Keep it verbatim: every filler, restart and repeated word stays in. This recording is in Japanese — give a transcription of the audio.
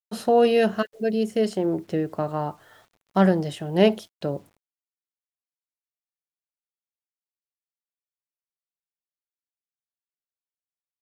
そういうハングリー精神というかがあるんでしょうね、きっと。